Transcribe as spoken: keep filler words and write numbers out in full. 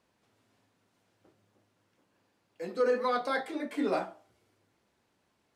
Então ele vai atacar aquilo lá.